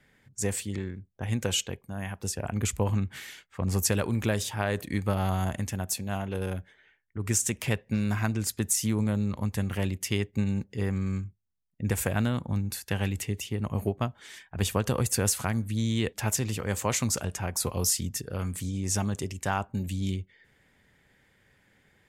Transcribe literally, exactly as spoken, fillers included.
sehr viel dahinter steckt. Ne? Ihr habt es ja angesprochen, von sozialer Ungleichheit über internationale Logistikketten, Handelsbeziehungen und den Realitäten im, in der Ferne und der Realität hier in Europa. Aber ich wollte euch zuerst fragen, wie tatsächlich euer Forschungsalltag so aussieht. Wie sammelt ihr die Daten? Wie